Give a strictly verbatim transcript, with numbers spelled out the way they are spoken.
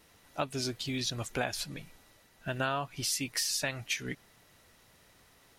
Others accused him of blasphemy, and now he seeks sanctuary.